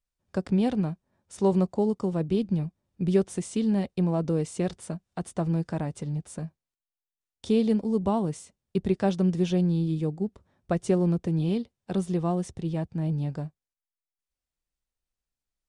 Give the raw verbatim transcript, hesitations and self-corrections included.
Как мерно, словно колокол в обедню, бьется сильное и молодое сердце отставной карательницы. Кейлин улыбалась, и при каждом движении ее губ по телу Натаниэль разливалась приятная нега.